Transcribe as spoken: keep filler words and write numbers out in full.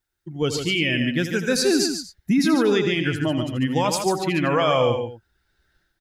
was he in? Because this is these are really dangerous moments when you've lost fourteen in a row.